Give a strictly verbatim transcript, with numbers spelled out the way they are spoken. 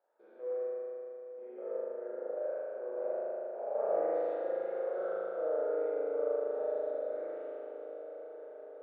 I want to read a scripture first before we read the book of Testament of Preaching.